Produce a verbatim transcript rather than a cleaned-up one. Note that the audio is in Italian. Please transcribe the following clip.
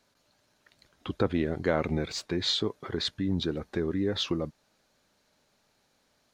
Tuttavia Gardner stesso respinge la teoria sulla